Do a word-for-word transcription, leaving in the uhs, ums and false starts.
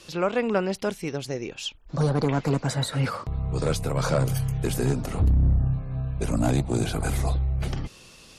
los renglones torcidos de Dios. Voy a averiguar qué le pasa a su hijo. Podrás trabajar desde dentro, pero nadie puede saberlo.